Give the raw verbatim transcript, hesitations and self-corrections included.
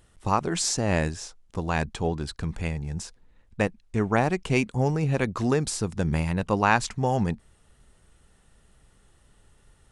Father says, the lad told his companions, that Eradicate only had a glimpse of the man at the last moment.